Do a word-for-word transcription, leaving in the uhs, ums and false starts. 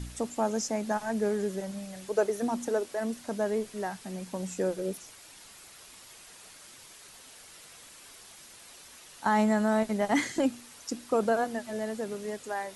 Çok fazla şey daha görürüz eminim. Bu da bizim hatırladıklarımız kadarıyla hani konuşuyoruz. Aynen öyle. Küçük koda nelere sebebiyet verdi.